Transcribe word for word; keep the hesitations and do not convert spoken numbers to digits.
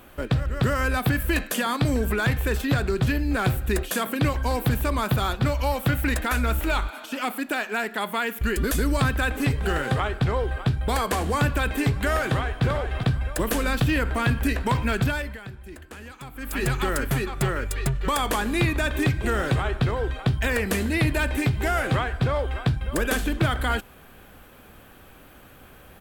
Girl a fi fit, can't move like say she a do gymnastics. She a fi no off fi somersault, no off fi flick and no slack. She a fi tight like a vice grip. Me, me want a thick girl, right now. Baba want a thick girl, right now. We full of shape and thick, but no gigantic. And you a fi fit, and girl, fit girl. Baba need a thick girl, right now. Hey, me need a thick girl, right now. Whether she black or